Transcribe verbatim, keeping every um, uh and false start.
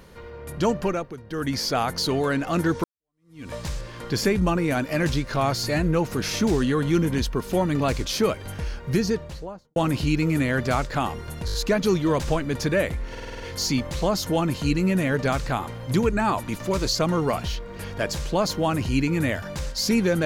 Don't put up with dirty socks or an underperforming unit. To save money on energy costs and know for sure your unit is performing like it should, visit plus one heating and air dot com. Schedule your appointment today. See plus one heating and air dot com. Do it now before the summer rush. That's plus one heating and air. See them